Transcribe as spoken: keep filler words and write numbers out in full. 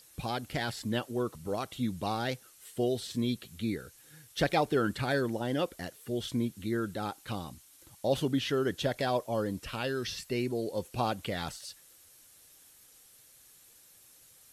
Podcast Network, brought to you by Full Sneak Gear. Check out their entire lineup at full sneak gear dot com. Also be sure to check out our entire stable of podcasts